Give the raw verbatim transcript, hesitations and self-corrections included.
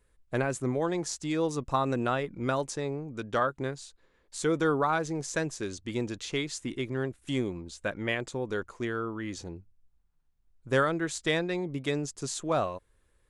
And as the morning steals upon the night, melting the darkness, so their rising senses begin to chase the ignorant fumes that mantle their clearer reason. Their understanding begins to swell,